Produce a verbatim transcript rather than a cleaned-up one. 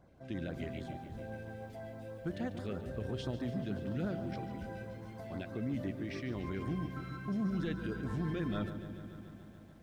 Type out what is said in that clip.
et la guérison. Peut-être ressentez-vous de la douleur aujourd'hui. On a commis des péchés envers vous, ou vous vous êtes vous-même